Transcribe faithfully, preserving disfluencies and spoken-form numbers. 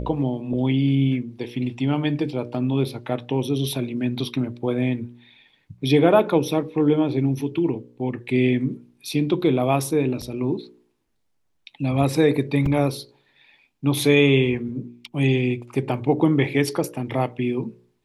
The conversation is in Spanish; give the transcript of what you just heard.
como muy definitivamente tratando de sacar todos esos alimentos que me pueden pues, llegar a causar problemas en un futuro, porque siento que la base de la salud, la base de que tengas, no sé, eh, que tampoco envejezcas tan rápido,